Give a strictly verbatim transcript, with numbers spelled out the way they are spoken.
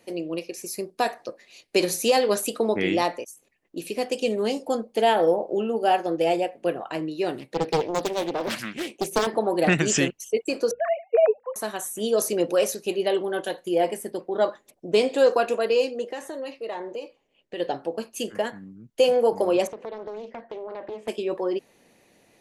ningún ejercicio de impacto, pero sí algo así como sí. Pilates. Y fíjate que no he encontrado un lugar donde haya, bueno, hay millones, pero que no tenga que pagar, uh-huh. que sean como gratuitos. Sí. No sé si tú sabes que hay cosas así, o si me puedes sugerir alguna otra actividad que se te ocurra dentro de cuatro paredes. Mi casa no es grande, pero tampoco es chica. Uh-huh. Tengo, como ya se fueron dos hijas, tengo una pieza que yo podría